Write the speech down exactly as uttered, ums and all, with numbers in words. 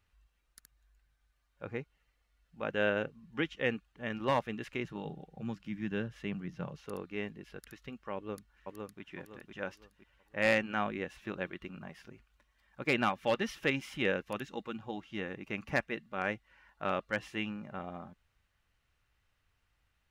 Okay, but the uh, bridge and and loft in this case will almost give you the same result. So again, it's a twisting problem problem which you have to adjust. And now yes, fill everything nicely. Okay, now for this face here, for this open hole here, you can cap it by uh, pressing uh,